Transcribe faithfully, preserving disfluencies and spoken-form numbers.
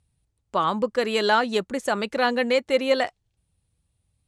பாம்பு கறி எல்லாம் எப்படி சமைக்கிறாங்கன்னே தெரியல.